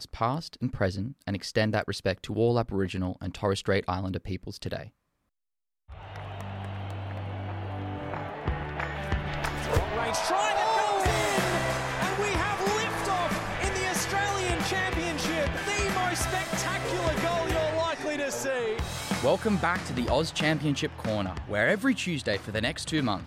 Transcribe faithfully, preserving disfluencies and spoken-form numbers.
past and present, and extend that respect to all Aboriginal and Torres Strait Islander peoples today. Long-range try that goes in, and we have liftoff in the Australian Championship, the most spectacular goal you're likely to see. Welcome back to the Oz Championship Corner, where every Tuesday for the next two months,